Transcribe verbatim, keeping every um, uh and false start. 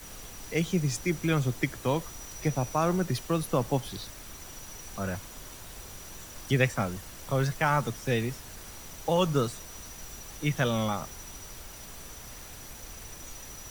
έχει βυζιστεί πλέον στο TikTok και θα πάρουμε τις πρώτες του απόψεις. Ωραία. Κοίταξε να δεις. Χωρίς καν να το ξέρεις, όντως ήθελα να